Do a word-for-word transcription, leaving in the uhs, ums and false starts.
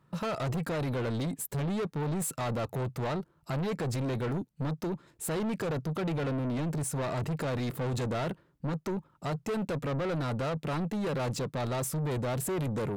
ಅಧಿಕಾರಿಗಳಲ್ಲಿ ಸ್ಥಳೀಯ ಪೊಲೀಸ್ ಆದ ಕೋತ್ವಾಲ್, ಅನೇಕ ಜಿಲ್ಲೆಗಳು ಮತ್ತು ಸೈನಿಕರ ತುಕಡಿಗಳನ್ನು ನಿಯಂತ್ರಿಸುವ ಅಧಿಕಾರಿ ಫೌಜದಾರ್ ಮತ್ತು ಅತ್ಯಂತ ಪ್ರಬಲನಾದ ಪ್ರಾಂತೀಯ ರಾಜ್ಯಪಾಲ ಸುಬೇದಾರ್ ಸೇರಿದ್ದರು.